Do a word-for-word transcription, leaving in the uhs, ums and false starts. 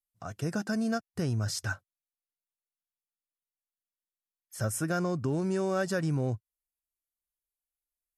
明け方になっていました。さすがの道明あじゃりも、